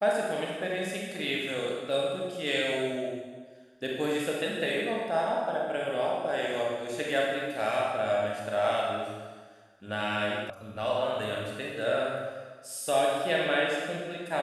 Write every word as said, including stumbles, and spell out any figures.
Assim, foi uma experiência incrível, tanto que eu depois disso eu tentei voltar para para a Europa, eu eu cheguei a aplicar para mestrados na Ita na Holanda, em Amsterdã, só que é mais complicado